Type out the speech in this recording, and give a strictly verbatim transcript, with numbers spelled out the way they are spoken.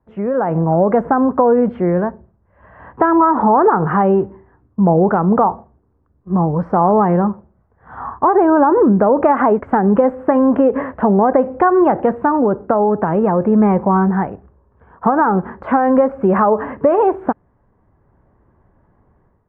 主嚟我嘅心居住呢？答案可能係冇感覺，冇所謂咯。我哋要諗唔到嘅係神嘅聖潔同我哋今日嘅生活到底有啲咩關係？可能唱嘅時候比起神